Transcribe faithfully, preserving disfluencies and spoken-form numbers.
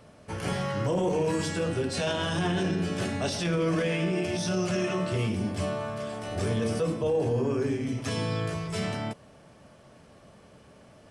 Most of the time I still raise a little king with a boy.